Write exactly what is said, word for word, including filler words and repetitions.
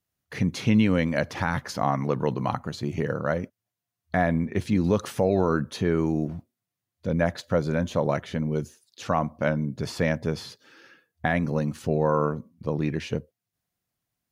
continuing attacks on liberal democracy here, right? And if you look forward to the next presidential election with Trump and DeSantis angling for the leadership